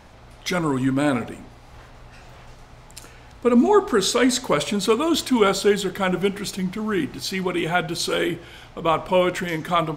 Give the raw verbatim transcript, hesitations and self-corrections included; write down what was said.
general humanity. But a more precise question, so those two essays are kind of interesting to read, to see what he had to say about poetry and contemplation.